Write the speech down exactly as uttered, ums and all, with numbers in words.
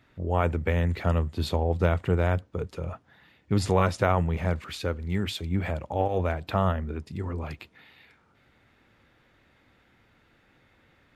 why the band kind of dissolved after that, but uh, it was the last album we had for seven years, so you had all that time that you were like,